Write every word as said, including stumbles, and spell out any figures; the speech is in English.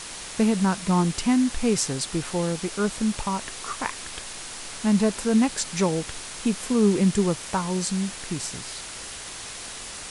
They had not gone ten paces before the earthen pot cracked, and at the next jolt he flew into a thousand pieces.